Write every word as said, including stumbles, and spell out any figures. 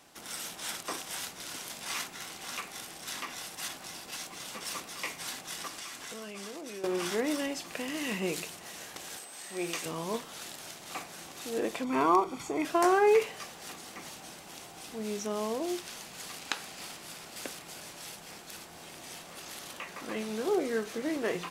I know, you have a very nice bag, Weasel. You gonna come out and say hi? Weasel. I know, you're a very nice